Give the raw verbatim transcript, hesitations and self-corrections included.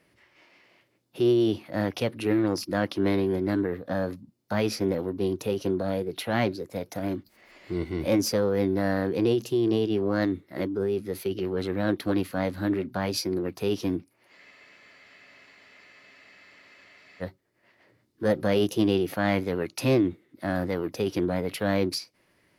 He, uh, kept journals documenting the number of bison that were being taken by the tribes at that time. Mhm. And so in, uh, in eighteen eighty-one, I believe the figure was around twenty-five hundred bison were taken. But by eighteen eighty-five, there were ten uh, that were taken by the tribes.